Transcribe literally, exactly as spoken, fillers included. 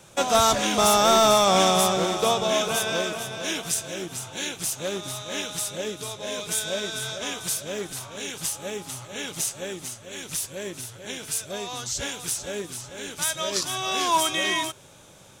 غم